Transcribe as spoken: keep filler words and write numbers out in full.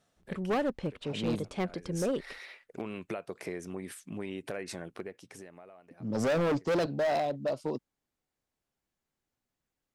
But what a picture she had attempted to make. Un plato que es muy muy tradicional pues de aquí que se llama la bandeja. زي ما قلت لك بقى قاعد بقى فوق